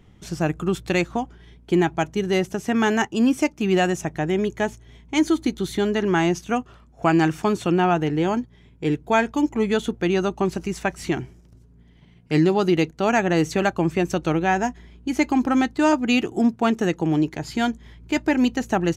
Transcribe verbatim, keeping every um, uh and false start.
César Cruz Trejo, quien a partir de esta semana inicia actividades académicas en sustitución del maestro Juan Alfonso Nava de León, el cual concluyó su periodo con satisfacción. El nuevo director agradeció la confianza otorgada y se comprometió a abrir un puente de comunicación que permita establecer